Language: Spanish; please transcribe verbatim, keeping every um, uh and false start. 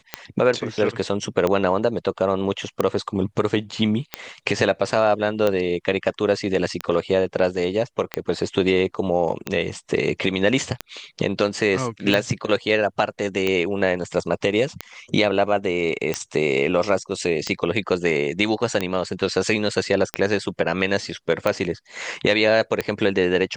Va a haber Sí, profesores claro. que son súper buena onda. Me tocaron muchos profes como el profe Jimmy, que se la pasaba hablando de caricaturas y de la psicología detrás de ellas, porque pues estudié como este criminalista. Ah, Entonces, la ok. psicología era parte de una de nuestras materias y hablaba de este los rasgos eh, psicológicos de dibujos animados. Entonces, así nos hacía las clases súper amenas y súper fáciles. Y había, por ejemplo, el de derecho